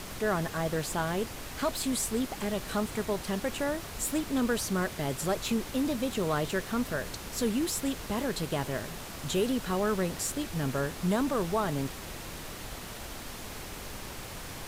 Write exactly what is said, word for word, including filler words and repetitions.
on either side helps you sleep at a comfortable temperature, Sleep Number smart beds let you individualize your comfort, so you sleep better together. J D Power ranks Sleep Number number one in